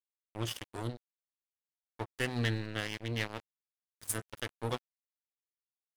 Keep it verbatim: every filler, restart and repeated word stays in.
وش جون، كورتين من يمين يامال بالذات، آخر كورة